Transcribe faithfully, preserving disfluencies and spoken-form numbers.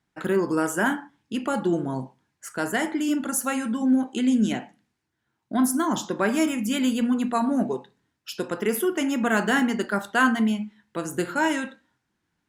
закрыл глаза и подумал, сказать ли им про свою думу или нет. Он знал, что бояре в деле ему не помогут, что потрясут они бородами да кафтанами, повздыхают,